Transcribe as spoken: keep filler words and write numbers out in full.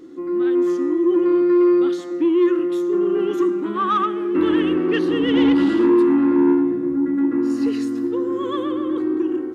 Mein Sohn, was birgst du so bang dein Gesicht? Siehst Vater,